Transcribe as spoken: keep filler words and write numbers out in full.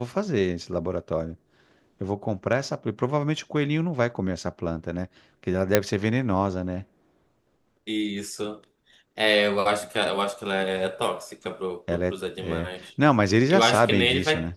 vou fazer esse laboratório. Eu vou comprar essa planta. Provavelmente o coelhinho não vai comer essa planta, né? Porque ela deve ser venenosa, né? Isso. É, eu acho que, eu acho que ela é tóxica pro, pro, Ela é, pros é... animais. Não, mas eles já Eu acho que sabem nem ele disso, vai. né?